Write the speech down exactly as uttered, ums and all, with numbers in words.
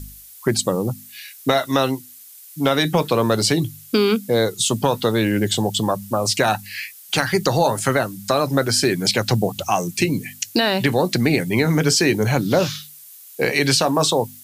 Skitspännande. Men, men när vi pratar om medicin mm. eh, så pratar vi ju liksom också om att man ska kanske inte ha en förväntan att medicinen ska ta bort allting. Nej. Det var inte meningen med medicinen heller. Eh, är det samma sak